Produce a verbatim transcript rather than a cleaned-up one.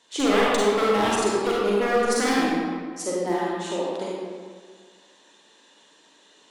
"She acted a nasty picnic all the same," said Nan shortly.